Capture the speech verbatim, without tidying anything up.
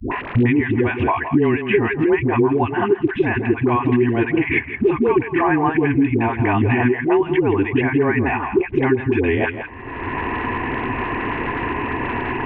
And here's the best part. Your insurance may cover one hundred percent of the cost of your medication. So go to try life M D dot com and have your eligibility checked right now. Get started today at